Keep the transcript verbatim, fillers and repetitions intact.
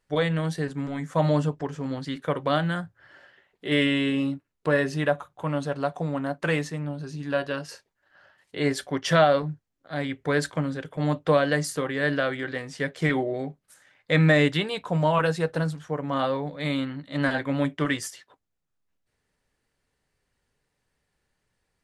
buenos, es muy famoso por su música urbana. Eh, puedes ir a c- conocer la Comuna trece, no sé si la hayas escuchado. Ahí puedes conocer como toda la historia de la violencia que hubo en Medellín y cómo ahora se ha transformado en, en algo muy turístico.